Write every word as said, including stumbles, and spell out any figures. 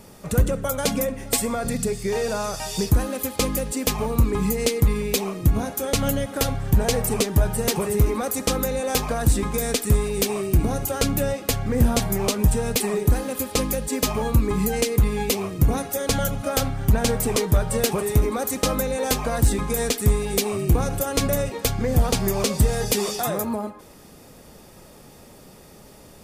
Touch up and again, see my tequila. Me call if you take a chip on me heady. What time man come, now they take me pathetic. But he might take me like a she get it. But one day, me have me one jetty. Call if you take a chip on me heady. What time man come, now they take me pathetic. But he might take me like a she get it. But one day, me have me one jetty. Mama.